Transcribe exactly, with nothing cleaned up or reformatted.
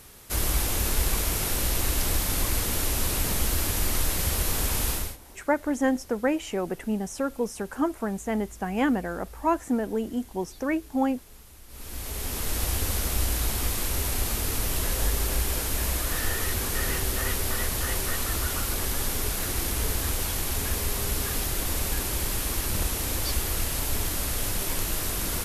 which represents the ratio between a circle's circumference and its diameter, approximately equals three point four.